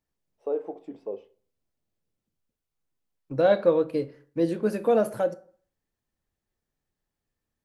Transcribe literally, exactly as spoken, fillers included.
Ça, il faut que tu le saches. D'accord, ok. Mais du coup, c'est quoi la stratégie?